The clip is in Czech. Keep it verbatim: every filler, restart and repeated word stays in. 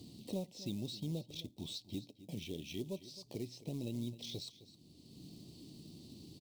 Dvakrát si musíme připustit, že život s Kristem není třesku.